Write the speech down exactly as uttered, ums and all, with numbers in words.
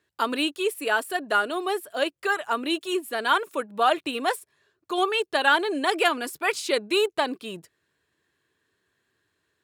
امریکی سیاست دانو منٛزٕ أکۍ کٔر امریکی زنانہٕ فٹ بال ٹیمس قومی ترانہٕ نہٕ گیونس پیٹھ شدید تنقید۔